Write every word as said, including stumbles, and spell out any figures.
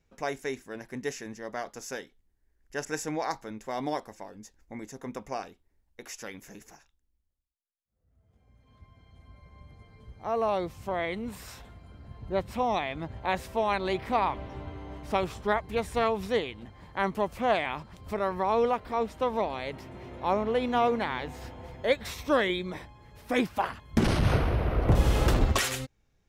play FIFA in the conditions you're about to see. Just listen what happened to our microphones when we took them to play Extreme FIFA. Hello friends, the time has finally come, so strap yourselves in and prepare for the roller coaster ride only known as Extreme FIFA.